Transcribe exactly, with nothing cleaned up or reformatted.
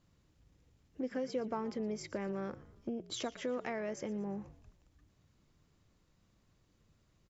Because you're bound to miss grammar, structural errors and more.